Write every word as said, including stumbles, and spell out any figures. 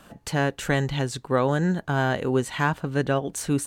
That uh, trend has grown. Uh, it was half of adults who